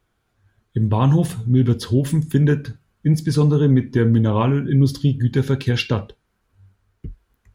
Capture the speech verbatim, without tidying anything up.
Im Bahnhof Milbertshofen findet insbesondere mit der Mineralölindustrie Güterverkehr statt.